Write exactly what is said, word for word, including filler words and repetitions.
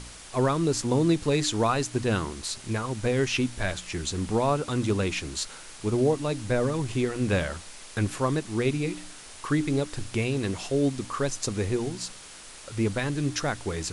Around this lonely place rise the downs, now bare sheep pastures and broad undulations, with a wart-like barrow here and there, and from it radiate, creeping up to gain and hold the crests of the hills, the abandoned trackways